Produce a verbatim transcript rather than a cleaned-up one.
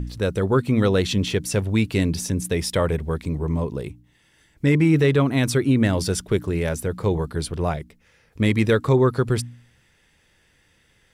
that their working relationships have weakened since they started working remotely. Maybe they don't answer emails as quickly as their coworkers would like. Maybe their coworker pers-